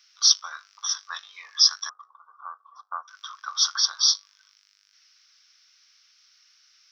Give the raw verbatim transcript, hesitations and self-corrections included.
spent many years attempting to defend his patent without success.